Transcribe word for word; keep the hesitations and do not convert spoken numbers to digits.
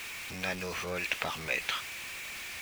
nanovolts par mètre.